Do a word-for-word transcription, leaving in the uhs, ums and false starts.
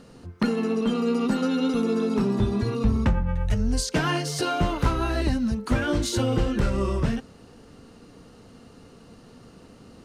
And the sky's so high and the ground's so low.